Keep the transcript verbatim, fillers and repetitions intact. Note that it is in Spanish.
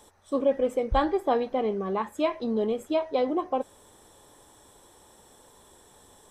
Sus representantes habitan en Malasia, Indonesia y algunas partes